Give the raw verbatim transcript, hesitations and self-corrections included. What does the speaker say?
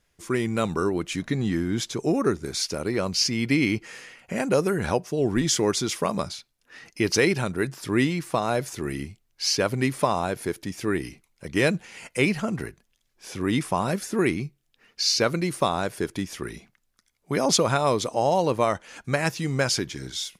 free number which you can use to order this study on C D and other helpful resources from us. It's eight hundred, three five three, seven five five three. Again, eight hundred, three five three, seven five five three. We also house all of our Matthew messages,